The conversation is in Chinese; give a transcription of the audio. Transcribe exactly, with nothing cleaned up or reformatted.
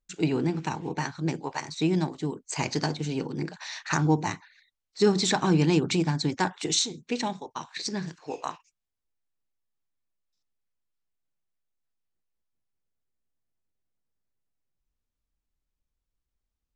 有那个法国版和美国版，所以呢，我就才知道就是有那个韩国版。最后就说哦，原来有这一档综艺，当就是非常火爆，是真的很火爆。